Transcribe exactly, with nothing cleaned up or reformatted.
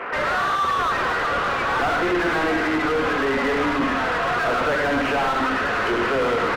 Not giving many people today given a second chance to serve.